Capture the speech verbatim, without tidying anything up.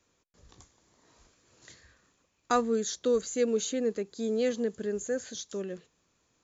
а вы что все мужчины такие нежные принцессы что ли